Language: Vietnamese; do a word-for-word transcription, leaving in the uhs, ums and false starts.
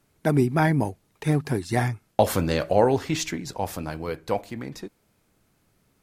đã bị mai một theo thời gian. Often their oral histories, often they weren't documented.